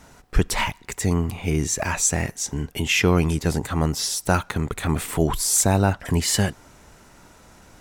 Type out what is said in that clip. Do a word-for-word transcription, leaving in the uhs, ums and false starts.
protecting his assets and ensuring he doesn't come unstuck and become a forced seller. And he certainly